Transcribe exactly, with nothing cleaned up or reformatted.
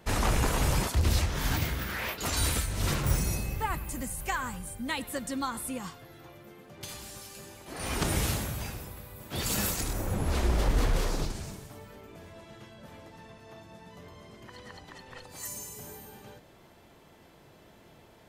Back to the skies, Knights of Demacia!